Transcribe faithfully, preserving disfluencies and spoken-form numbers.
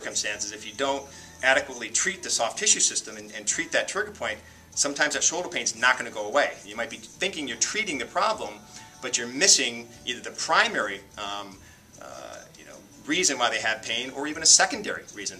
circumstances, if you don't adequately treat the soft tissue system and, and treat that trigger point, sometimes that shoulder pain is not going to go away. You might be thinking you're treating the problem, but you're missing either the primary um, uh, you know, reason why they have pain or even a secondary reason.